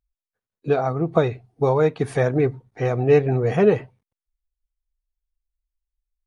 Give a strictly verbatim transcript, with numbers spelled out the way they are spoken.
Li Ewropayê bawayekî fermî peyamnêrên we hene?